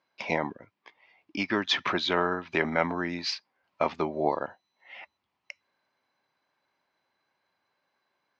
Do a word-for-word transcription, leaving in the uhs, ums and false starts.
camera, eager to preserve their memories of the war.